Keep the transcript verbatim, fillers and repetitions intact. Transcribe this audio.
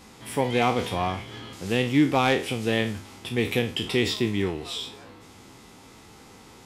from the abattoir, and then you buy it from them to make into tasty meals.